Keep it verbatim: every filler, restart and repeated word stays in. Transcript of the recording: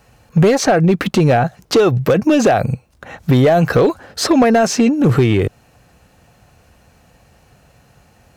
बे शार्टनि फिटिंआ जोबोद मोजां। बेयो आंखौ समायनासिन नुहोयो।